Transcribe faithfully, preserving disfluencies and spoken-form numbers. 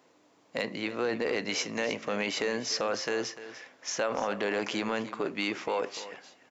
and even the additional information sources, some of the documents could be forged.